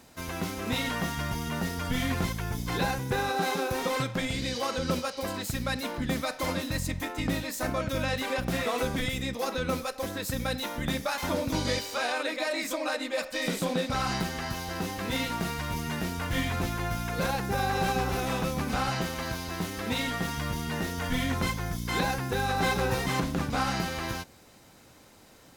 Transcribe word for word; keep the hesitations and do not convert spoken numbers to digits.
Dans le pays des droits de l'homme, va-t-on se laisser manipuler? Va-t-on les laisser piétiner les symboles de la liberté? Dans le pays des droits de l'homme, va-t-on se laisser manipuler? Battons nous mes frères, légalisons la liberté. Ce sont des manipulateurs, manipulateurs, manipulateurs.